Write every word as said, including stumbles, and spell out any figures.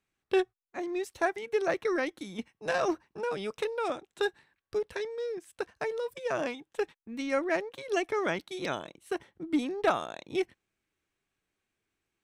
I must have it like Reiki. No, no, you cannot. But I must. I love the eyes. The orangi like a Reiki eyes. Bindai.